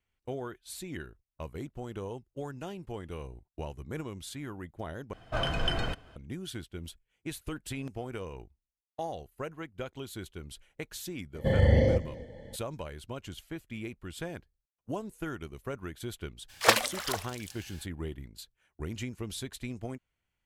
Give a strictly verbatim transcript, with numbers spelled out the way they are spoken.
or SEER of eight point oh or nine point oh, while the minimum SEER required by new systems is thirteen point oh. All Frederick ductless systems exceed the federal minimum, some by as much as fifty-eight percent. One-third of the Frederick systems have super high efficiency ratings, ranging from sixteen point